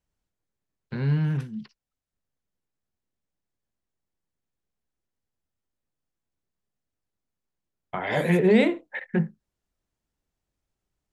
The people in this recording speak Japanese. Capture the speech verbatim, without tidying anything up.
うーん。あえ、え、